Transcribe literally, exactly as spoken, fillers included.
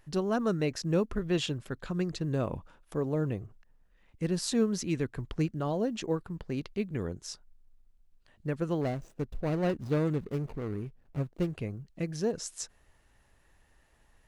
Dilemma makes no provision for coming to know, for learning. It assumes either complete knowledge or complete ignorance. Nevertheless, the twilight zone of inquiry, of thinking, exists.